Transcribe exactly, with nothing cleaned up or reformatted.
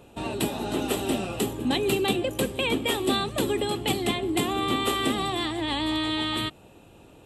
మళ్ళీ మళ్ళీ పుట్టేద్దామా మొగుడు